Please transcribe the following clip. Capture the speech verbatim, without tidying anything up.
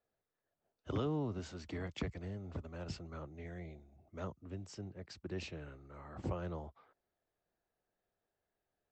Hello, this is Garrett checking in for the Madison Mountaineering Mount Vincent Expedition, our final